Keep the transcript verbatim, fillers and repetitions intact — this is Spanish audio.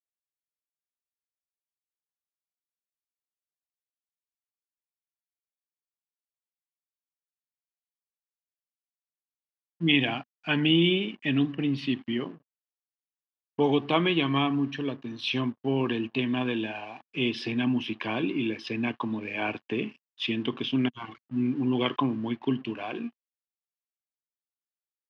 Mira, a mí en un principio, Bogotá me llamaba mucho la atención por el tema de la escena musical y la escena como de arte. Siento que es una un un lugar como muy cultural.